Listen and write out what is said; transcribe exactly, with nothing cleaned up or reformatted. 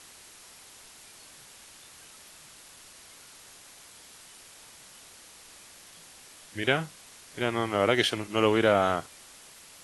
Mira, mira, no, la verdad que yo no, no lo hubiera,